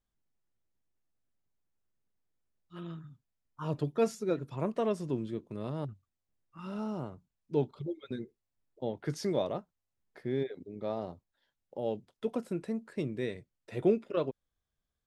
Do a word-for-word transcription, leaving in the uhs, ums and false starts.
아, 돈가스가 그 바람 따라서도 움직였구나. 아, 너 그러면은 어, 그 친구 알아? 그 뭔가 어 똑같은 탱크인데 대공포라고